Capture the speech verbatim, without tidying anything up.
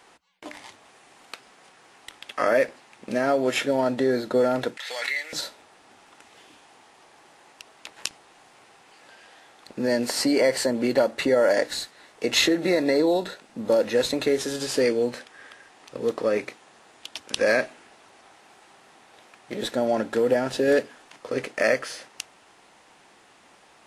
Alright, now what you're going to want to do is go down to plugins, and then C X M B dot P R X. It should be enabled, but just in case it's disabled, it'll look like that. You're just going to want to go down to it, click X,